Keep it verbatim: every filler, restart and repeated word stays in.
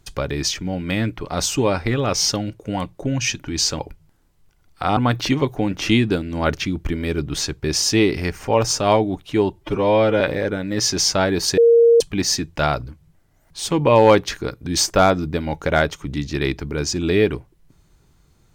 para este momento a sua relação com a Constituição. A normativa contida no artigo primeiro do C P C reforça algo que outrora era necessário ser explicitado. Sob a ótica do Estado Democrático de Direito brasileiro,